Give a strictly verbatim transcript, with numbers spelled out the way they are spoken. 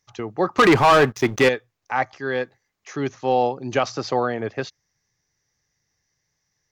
to work pretty hard to get accurate, truthful, and justice-oriented history.